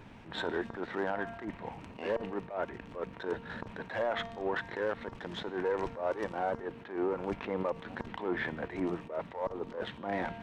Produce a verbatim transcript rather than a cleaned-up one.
considered to three hundred people, everybody. But uh, the task force carefully considered everybody, and I did too, and we came up to the conclusion that he was by far the best man.